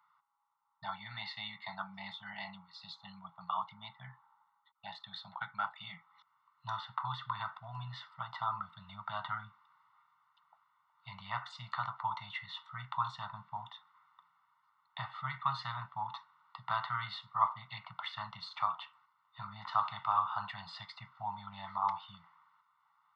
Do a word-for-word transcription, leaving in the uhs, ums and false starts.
Now you may say you cannot measure any resistance with a multimeter. Let's do some quick math here. Now suppose we have four minutes flight time with a new battery, and the F C cutoff voltage is three point seven volt. At three point seven volt, the battery is roughly eighty percent discharged, and we are talking about one hundred sixty-four milliamp hours here.